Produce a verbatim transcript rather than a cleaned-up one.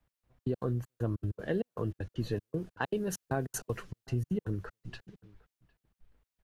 wir unsere manuelle Untertitelung eines Tages automatisieren könnten.